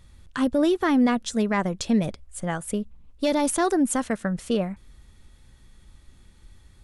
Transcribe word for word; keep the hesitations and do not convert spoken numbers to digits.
"I believe I am naturally rather timid," said Elsie, "yet I seldom suffer from fear."